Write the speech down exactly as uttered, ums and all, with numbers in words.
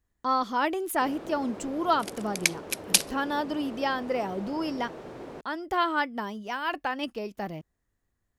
ಆ ಹಾಡಿನ್ ಸಾಹಿತ್ಯ ಒಂಚೂರೂ ಆಪ್ತವಾಗಿಲ್ಲ, ಅರ್ಥನಾದ್ರೂ ಇದ್ಯಾ ಅಂದ್ರೆ ಅದೂ ಇಲ್ಲ. ಅಂಥ ಹಾಡ್ನ ಯಾರ್ ತಾನೇ ಕೇಳ್ತಾರೆ?